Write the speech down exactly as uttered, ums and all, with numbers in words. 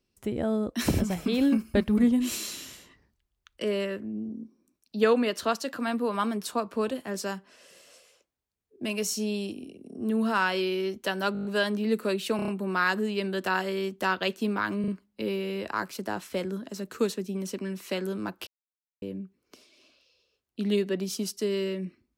Altså hele baduljen? øh, jo, men jeg tror også, det kommer an på, hvor meget man tror på det. Altså, man kan sige, nu har øh, der nok været en lille korrektion på markedet, i og med, der, øh, der er rigtig mange øh, aktier, der er faldet. Altså kursværdien er simpelthen faldet markant øh, i løbet af de sidste